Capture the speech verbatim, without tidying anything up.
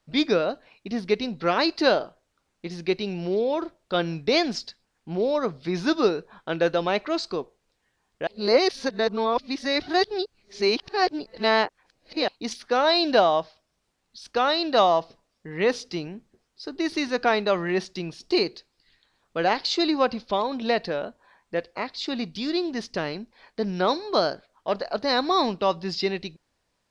bigger, it is getting brighter. It is getting more condensed, more visible under the microscope. Right? Let's know if we say me, say here is kind of, it's kind of resting. So this is a kind of resting state. But actually what he found later, that actually during this time the number or the, or the amount of this genetic